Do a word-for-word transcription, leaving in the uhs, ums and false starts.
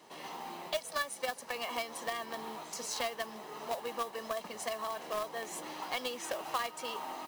It's nice to be able to bring it home to them and to show them what we've all been working so hard for. There's only sort of five te-